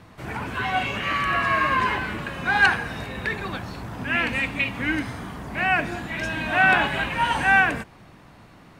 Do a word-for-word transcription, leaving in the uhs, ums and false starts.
Nicholas! Yes! Yes! Yes!